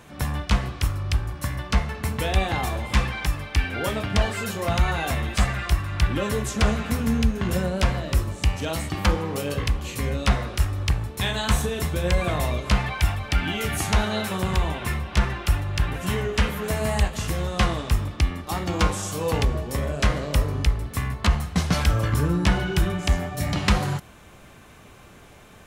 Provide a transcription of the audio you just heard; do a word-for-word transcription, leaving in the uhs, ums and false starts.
Bell, when the pulses rise, little tranquilize just for a kill. And I said, Bell, you turn him on with your reflection. I know so well.